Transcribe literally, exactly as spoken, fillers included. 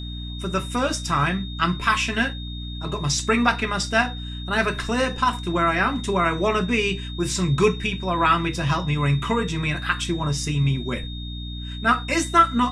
For the first time, I'm passionate, I've got my spring back in my step, and I have a clear path to where I am, to where I want to be, with some good people around me to help me, who are encouraging me and actually want to see me win. Now, is that not